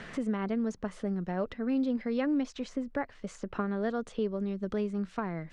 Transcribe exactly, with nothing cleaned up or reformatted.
Missus Madden was bustling about, arranging her young mistress's breakfast upon a little table near the blazing fire.